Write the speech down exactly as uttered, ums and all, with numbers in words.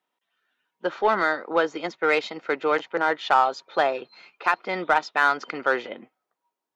The former was the inspiration for George Bernard Shaw's play Captain Brassbound's Conversion.